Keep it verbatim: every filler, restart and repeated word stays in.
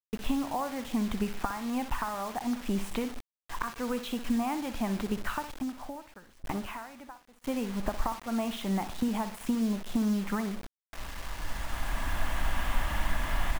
The king ordered him to be finely apparelled and feasted, after which he commanded him to be cut in quarters and carried about the city with the proclamation that he had seen the king drink.